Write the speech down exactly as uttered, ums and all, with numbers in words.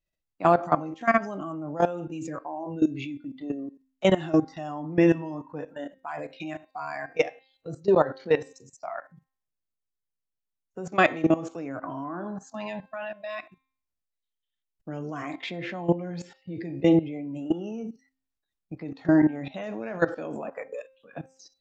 Y'all are probably traveling on the road. These are all moves you could do in a hotel, minimal equipment, by the campfire. Yeah, let's do our twist to start. This might be mostly your arms swinging front and back. Relax your shoulders. You could bend your knees. You could turn your head, whatever feels like a good twist.